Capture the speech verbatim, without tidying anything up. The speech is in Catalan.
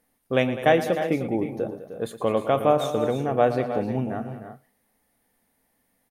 L'encaix obtingut es col·locava sobre una base comuna